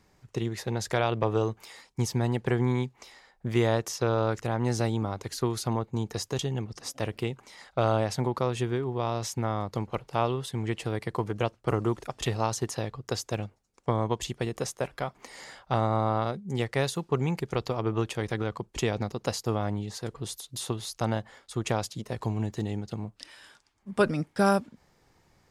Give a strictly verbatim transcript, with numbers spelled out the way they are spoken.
o kterých bych se dneska rád bavil. Nicméně první věc, která mě zajímá, tak jsou samotný testeři nebo testerky. Já jsem koukal, že vy u vás na tom portálu si může člověk jako vybrat produkt a přihlásit se jako tester, po případě testerka. A jaké jsou podmínky pro to, aby byl člověk takhle jako přijat na to testování, že se jako stane součástí té komunity, dejme tomu? Podmínka